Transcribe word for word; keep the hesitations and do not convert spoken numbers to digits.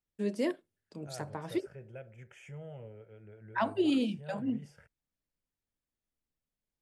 je veux dire. Donc Ah, ça donc part ça vite. serait de l'abduction. Euh, le, le- Ah le oui, bah martien, oui. lui, serait